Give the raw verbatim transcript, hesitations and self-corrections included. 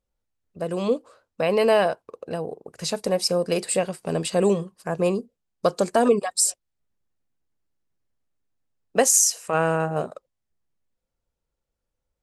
بلومه، مع ان انا لو اكتشفت نفسي اهو لقيته شغف، ما انا مش هلومه، فاهماني؟ بطلتها من نفسي. بس ف